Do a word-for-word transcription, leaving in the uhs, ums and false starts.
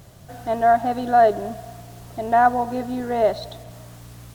and are heavy laden, and I will give you rest.